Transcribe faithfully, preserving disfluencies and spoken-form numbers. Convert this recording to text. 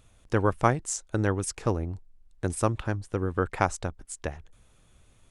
There were fights and there was killing, and sometimes the river cast up its dead.